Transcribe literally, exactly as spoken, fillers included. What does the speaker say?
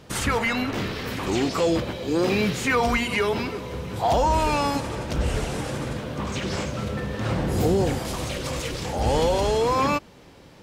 小兵如果红酒一饮，好，哦，哦。